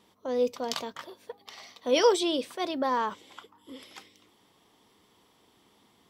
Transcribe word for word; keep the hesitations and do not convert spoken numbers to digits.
Hol itt voltak? A Józsi, Feriba.